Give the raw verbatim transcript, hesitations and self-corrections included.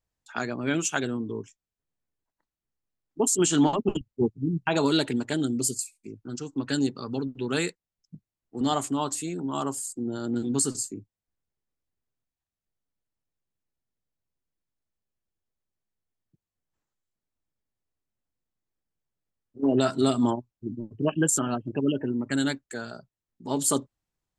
حاجه ما بيعملوش حاجه اليومين دول. بص، مش المهم الفلوس، أهم حاجه بقول لك المكان ننبسط فيه، هنشوف مكان يبقى برضه رايق ونعرف نقعد فيه ونعرف ن- ننبسط فيه. لا لا لا، ما هو بتروح لسه، عشان كده بقول لك المكان هناك آه، ابسط